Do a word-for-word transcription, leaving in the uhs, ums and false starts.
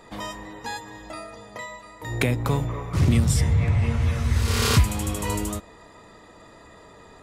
Gecko Music.